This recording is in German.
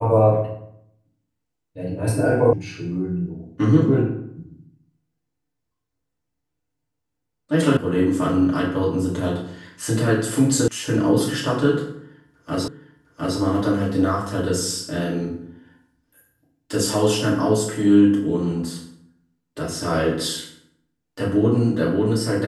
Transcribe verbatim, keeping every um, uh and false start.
Aber ja, die meisten Alben sind schön, so. Mhm. Ich glaube, das Problem von Altbauten sind halt, sind halt funktional schön ausgestattet. Also, also man hat dann halt den Nachteil, dass ähm, das Haus schnell auskühlt und dass halt der Boden, der Boden ist halt